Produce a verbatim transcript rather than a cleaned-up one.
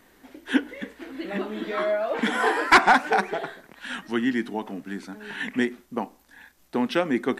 Voyez les trois complices, hein? Mais bon, ton chum est coq...